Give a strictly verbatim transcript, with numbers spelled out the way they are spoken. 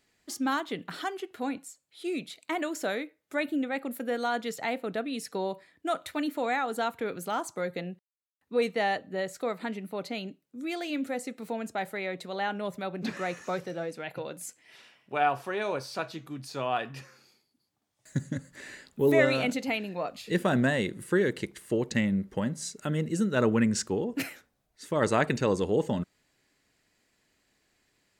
margin, one hundred points, huge, and also breaking the record for the largest A F L W score not twenty-four hours after it was last broken, with uh, the score of one hundred fourteen. Really impressive performance by Freo to allow North Melbourne to break both of those records. Wow, Freo is such a good side. Well, very uh, entertaining watch. If I may, Freo kicked fourteen points. I mean, isn't that a winning score? As far as I can tell as a Hawthorn.